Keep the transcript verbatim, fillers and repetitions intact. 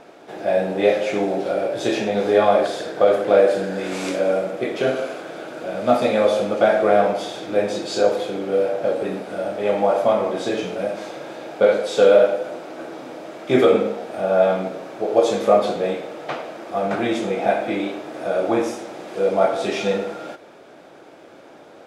And the actual uh, positioning of the eyes, both players in the uh, picture. Uh, nothing else from the background lends itself to uh, helping uh, me on my final decision there. But uh, given um, what's in front of me, I'm reasonably happy uh, with uh, my positioning.